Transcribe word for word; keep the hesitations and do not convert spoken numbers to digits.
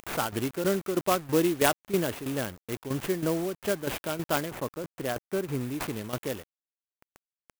सादरीकरण करपाक बरी व्याप्ती नाशिल्ल्यान एकुणशे णव्वदच्या दशकांत ताणें फकत त्र्यात्तर हिंदी सिनेमा केले.